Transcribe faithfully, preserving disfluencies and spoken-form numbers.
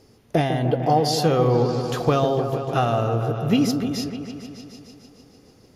and also twelve of these pieces.